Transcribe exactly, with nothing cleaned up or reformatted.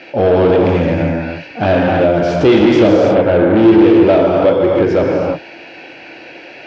all in, and uh, stay with us. But I really love, but because of